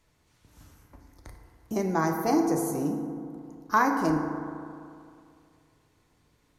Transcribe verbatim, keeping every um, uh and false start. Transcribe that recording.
In my fantasy, I can